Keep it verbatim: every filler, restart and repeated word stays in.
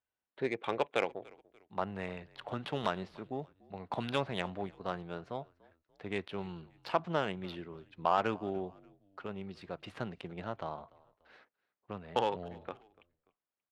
되게 반갑더라고. 맞네. 권총 많이 쓰고 뭔가 검정색 양복 입고 다니면서 되게 좀 차분한 이미지로 좀 마르고 그런 이미지가 비슷한 느낌이긴 하다. 그러네. 어 어. 그니까.